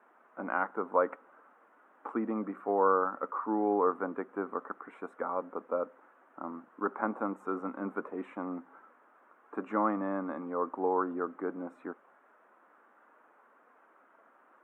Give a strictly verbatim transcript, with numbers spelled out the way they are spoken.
an act of like pleading before a cruel or vindictive or capricious God, but that um, repentance is an invitation to join in in your glory, your goodness, your